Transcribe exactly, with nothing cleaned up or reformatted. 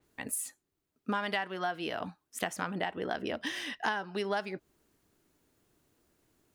parents. Mom and dad, we love you. Steph's mom and dad, we love you. Um, we love your